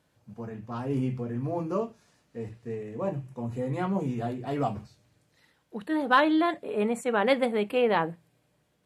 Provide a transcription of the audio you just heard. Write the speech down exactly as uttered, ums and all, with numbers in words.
por el país y por el mundo. Este, bueno, congeniamos y ahí, ahí vamos. ¿Ustedes bailan en ese ballet desde qué edad?